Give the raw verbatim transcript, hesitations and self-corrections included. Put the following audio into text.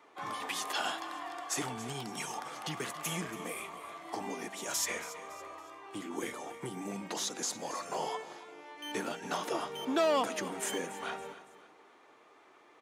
Mi vida, ser un niño, divertirme como debía ser. Y luego mi mundo se desmoronó. De la nada, no. Cayó enferma.